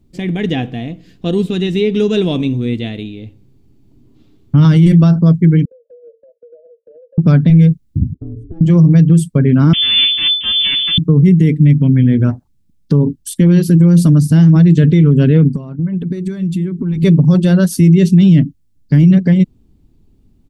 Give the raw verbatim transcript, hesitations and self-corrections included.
Dioxide बढ़ जाता है और उस वजह से ये ग्लोबल वार्मिंग हुए जा रही है। हाँ, ये बात तो आपकी बिल्कुल काटेंगे, जो हमें दुष्परिणाम तो ही देखने को मिलेगा, तो उसके वजह से जो है समस्याएं हमारी जटिल हो जा रही है। गवर्नमेंट पे जो इन चीजों को लेके बहुत ज्यादा सीरियस नहीं है, कहीं ना कहीं